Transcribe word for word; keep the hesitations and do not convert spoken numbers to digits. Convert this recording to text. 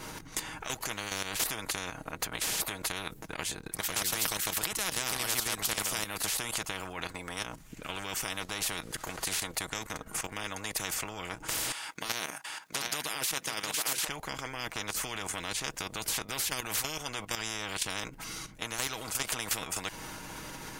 Ook kunnen stunten, tenminste stunten, als je, als je, ben je gewoon favoriet uit. Ja, als je wint tegen Feyenoord, een stuntje tegenwoordig niet meer. Alhoewel Feyenoord deze de competitie natuurlijk ook volgens mij nog niet heeft verloren. Maar dat, dat A Z daar wel een verschil kan gaan maken in het voordeel van A Z. Dat, dat, dat zou de volgende barrière zijn in de hele ontwikkeling van, van de...